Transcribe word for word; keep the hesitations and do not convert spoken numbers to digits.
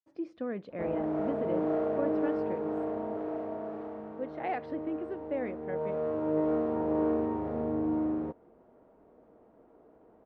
storage area visited for its restrooms, which I actually think is a very appropriate